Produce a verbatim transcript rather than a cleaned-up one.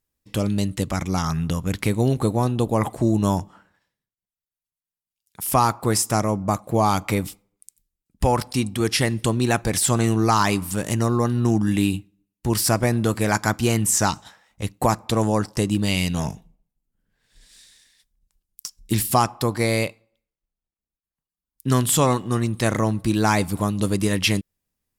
attualmente parlando, perché comunque quando qualcuno fa questa roba qua, che porti duecentomila persone in un live e non lo annulli pur sapendo che la capienza è quattro volte di meno, il fatto che non solo non interrompi il live quando vedi la gente